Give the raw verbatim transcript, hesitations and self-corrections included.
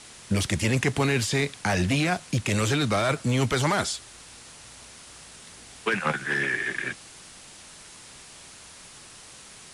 los que tienen que ponerse al día y que no se les va a dar ni un peso más. Bueno, eh,